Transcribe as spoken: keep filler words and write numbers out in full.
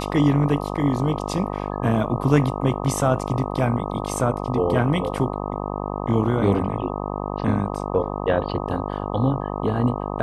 dakika yirmi dakika yüzmek için e, okula gitmek, bir saat gidip gelmek, iki saat gidip Doğru. gelmek çok yoruyor yani. Yorucu. Evet. Yok, gerçekten. Ama yani